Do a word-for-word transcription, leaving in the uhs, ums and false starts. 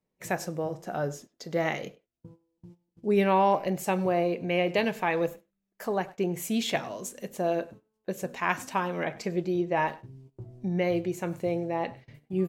accessible to us today. We all, in some way, may identify with collecting seashells. It's a it's a pastime or activity that may be something that you've